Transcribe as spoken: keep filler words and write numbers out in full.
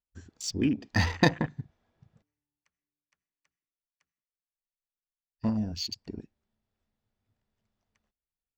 Sweet. Yeah, let's just do it.